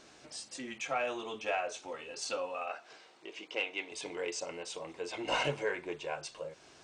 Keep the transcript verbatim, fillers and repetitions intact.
to try a little jazz for you. So uh, if you can't give me some grace on this one, because I'm not a very good jazz player.